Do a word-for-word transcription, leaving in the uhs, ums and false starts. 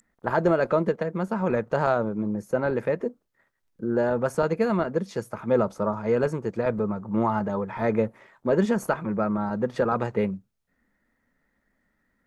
لحد ما الاكونت بتاعي اتمسح، ولعبتها من السنه اللي فاتت. لا بس بعد كده ما قدرتش استحملها بصراحه، هي لازم تتلعب بمجموعه، ده اول حاجه. ما قدرتش استحمل بقى، ما قدرتش العبها تاني.